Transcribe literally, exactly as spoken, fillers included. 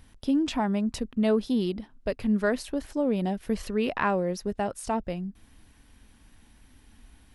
King Charming took no heed, but conversed with Florina for three hours without stopping.